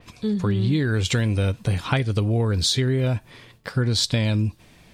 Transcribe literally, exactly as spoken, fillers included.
mm-hmm. for years during the, the height of the war in Syria, Kurdistan,